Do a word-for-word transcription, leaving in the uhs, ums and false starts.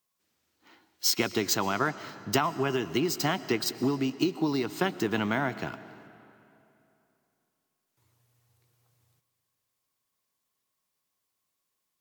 Skeptics, however, doubt whether these tactics will be equally effective in America.